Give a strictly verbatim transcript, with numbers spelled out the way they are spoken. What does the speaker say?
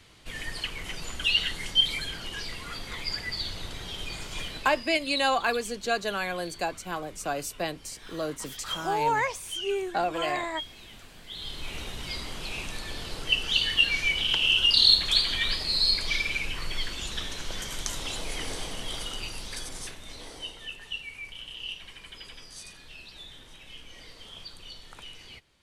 I've been, you know, I was a judge on Ireland's Got Talent, so I spent loads of time of course you over were. there.